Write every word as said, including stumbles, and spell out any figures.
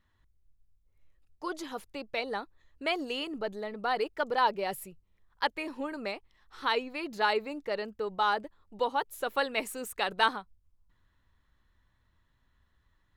ਕੁੱਝ ਹਫ਼ਤੇ ਪਹਿਲਾਂ ਮੈਂ ਲੇਨ ਬਦਲਣ ਬਾਰੇ ਘਬਰਾ ਗਿਆ ਸੀ, ਅਤੇ ਹੁਣ ਮੈਂ ਹਾਈਵੇਅ ਡਰਾਈਵਿੰਗ ਕਰਨ ਤੋਂ ਬਾਅਦ ਬਹੁਤ ਸਫ਼ਲ ਮਹਿਸੂਸ ਕਰਦਾ ਹਾਂ!